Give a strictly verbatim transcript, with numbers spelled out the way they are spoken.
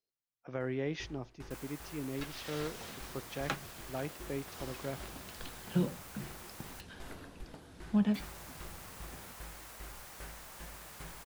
A variation of this ability enables her to project light-based holography. Oh. What have...